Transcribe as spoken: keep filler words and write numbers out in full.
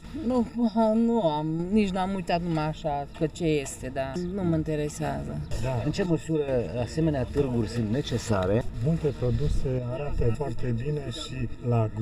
Nu, nu am, nici n-am uitat numai așa că ce este, dar nu mă interesează. Da. În ce măsură asemenea târguri sunt necesare? Multe produse arată foarte bine și la